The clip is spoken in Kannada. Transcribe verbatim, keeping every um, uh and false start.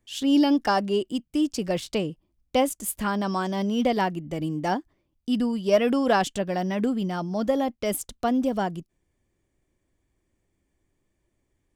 ಶ್ರೀಲಂಕಾಗೆ ಇತ್ತೀಚಿಗಷ್ಟೇ ಟೆಸ್ಟ್ ಸ್ಥಾನಮಾನ ನೀಡಲಾಗಿದ್ದರಿಂದ ಇದು ಎರಡೂ ರಾಷ್ಟ್ರಗಳ ನಡುವಿನ ಮೊದಲ ಟೆಸ್ಟ್ ಪಂದ್ಯವಾಗಿ.